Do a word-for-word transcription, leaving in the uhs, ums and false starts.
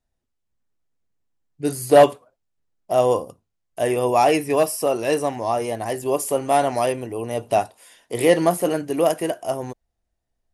بالظبط. أو أيوه، هو عايز يوصل عظم معين، عايز يوصل معنى معين من الأغنية بتاعته. غير مثلا دلوقتي لأ، هم